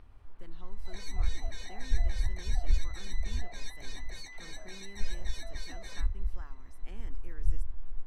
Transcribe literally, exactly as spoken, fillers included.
Then Whole Foods Market, they're your destination for unbeatable savings, from premium gifts to show-stopping flowers and irresistible.